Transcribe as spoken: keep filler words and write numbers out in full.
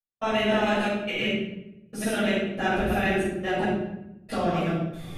Pare da che sono le preferenze della tonica.